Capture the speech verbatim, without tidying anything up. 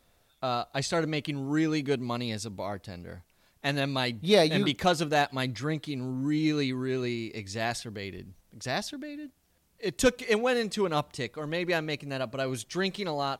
uh, I started making really good money as a bartender. And then my yeah, you, and because of that, my drinking really, really exacerbated. Exacerbated? It took it went into an uptick, or maybe I'm making that up. But I was drinking a lot